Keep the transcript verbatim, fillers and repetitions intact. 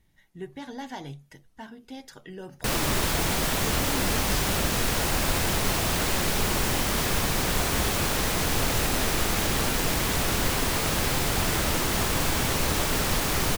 Le père Lavalette parut être l'homme